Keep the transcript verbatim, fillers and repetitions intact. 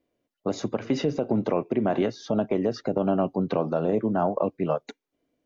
Les superfícies de control primàries són aquelles que donen el control de l'aeronau al pilot.